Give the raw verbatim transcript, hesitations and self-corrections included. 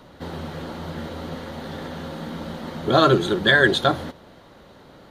Relatives live there and stuff.